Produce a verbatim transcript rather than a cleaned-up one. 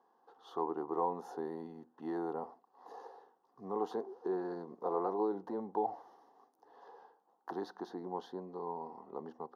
sobre bronce y piedra. No lo sé, eh, a lo largo del tiempo, ¿crees que seguimos siendo la misma persona?